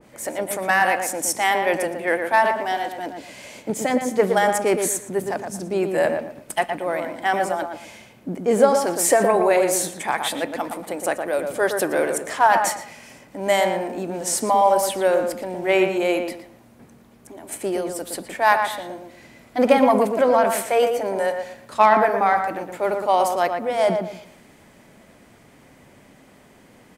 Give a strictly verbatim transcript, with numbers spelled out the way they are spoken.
and informatics and standards and bureaucratic management. In sensitive landscapes, this happens to be the Ecuadorian Amazon, is also several ways of traction that come from things like road. First, the road is cut, and then even the smallest roads can radiate you know, fields of subtraction. And again, while we've put a lot of faith in the carbon market and protocols like REDD,